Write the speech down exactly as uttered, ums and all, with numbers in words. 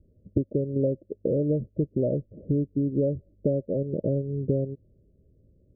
became like elastic, like he could just talk and and then